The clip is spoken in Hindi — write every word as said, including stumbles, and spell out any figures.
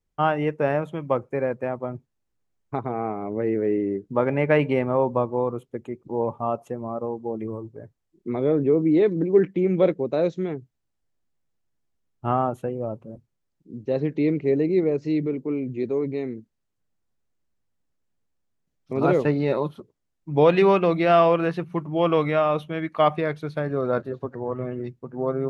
हाँ ये तो है, उसमें भगते रहते हैं अपन। हाँ हाँ, वही वही। भगने का ही गेम है वो, भगो और उस पे किक, वो हाथ से मारो वॉलीबॉल पे। मगर जो भी है बिल्कुल टीम वर्क होता है उसमें। हाँ सही बात है। जैसी टीम खेलेगी वैसी ही बिल्कुल जीतोगे गेम। समझ हाँ रहे हो? सही है। उस वॉलीबॉल हो गया, और जैसे फुटबॉल हो गया, उसमें भी काफी एक्सरसाइज हो जाती है, फुटबॉल में भी, फुटबॉल भी